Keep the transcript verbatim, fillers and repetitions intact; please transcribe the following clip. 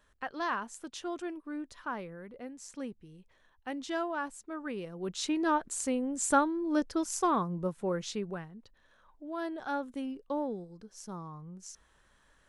At last the children grew tired and sleepy, and Joe asked Maria would she not sing some little song before she went, one of the old songs.